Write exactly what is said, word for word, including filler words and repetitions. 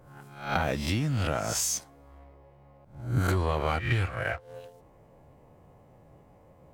Один раз. Глава первая.